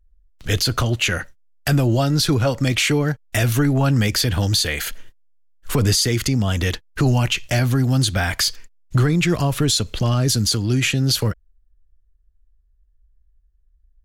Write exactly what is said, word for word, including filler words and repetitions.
It's a culture, and the ones who help make sure everyone makes it home safe. For the safety-minded who watch everyone's backs, Grainger offers supplies and solutions for